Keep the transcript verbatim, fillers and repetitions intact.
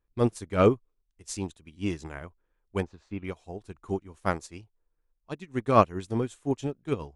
Months ago, it seems to be years now, when Cecilia Holt had caught your fancy, I did regard her as the most fortunate girl